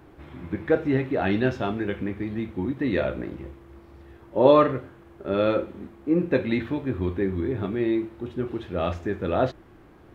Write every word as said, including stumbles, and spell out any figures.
दिक्कत यह है कि आईना सामने रखने के लिए कोई तैयार नहीं है, और इन तकलीफ़ों के होते हुए हमें कुछ न कुछ रास्ते तलाश